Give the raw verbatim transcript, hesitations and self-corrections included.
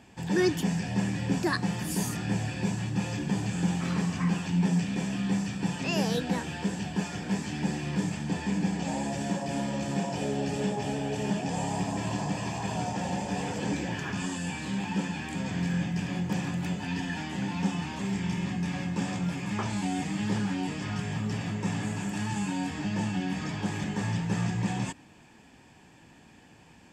with dots. There you go.